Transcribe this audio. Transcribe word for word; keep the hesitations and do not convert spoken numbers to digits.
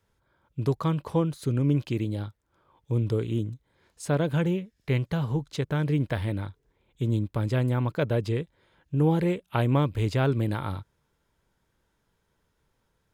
ᱫᱳᱠᱟᱱ ᱠᱷᱚᱱ ᱥᱩᱱᱩᱢᱤᱧ ᱠᱤᱨᱤᱧᱟ ᱩᱱᱫᱚ ᱤᱧ ᱥᱟᱨᱟᱜᱷᱟᱲᱤ ᱴᱮᱱᱴᱟᱦᱩᱠ ᱪᱮᱛᱟᱱ ᱨᱤᱧ ᱛᱟᱦᱮᱱᱟ ᱾ ᱤᱧᱤᱧ ᱯᱟᱸᱡᱟ ᱧᱟᱢ ᱟᱠᱟᱫᱟ ᱡᱮ ᱱᱚᱶᱟᱨᱮ ᱟᱭᱢᱟ ᱵᱷᱮᱡᱟᱞ ᱢᱮᱱᱟᱜᱼᱟ ᱾